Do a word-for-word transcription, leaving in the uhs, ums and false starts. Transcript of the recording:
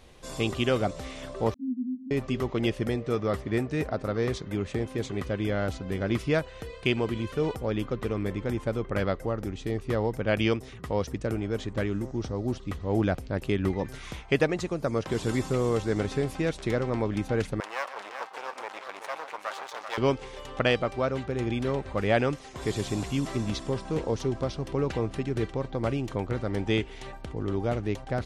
En Quiroga, o tivo coñecemento do accidente a través de Urxencias Sanitarias de Galicia, que mobilizou o helicóptero medicalizado para evacuar de urxencia o operario ao Hospital Universitario Lucus Augusti, o U L A, aquí en Lugo. E tamén che contamos que os servizos de emerxencias chegaron a mobilizar esta mañá o helicóptero medicalizado con base en Santiago para evacuar a un peregrino coreano que se sentiu indisposto ao seu paso polo concello de Porto Marín, concretamente polo lugar de Cas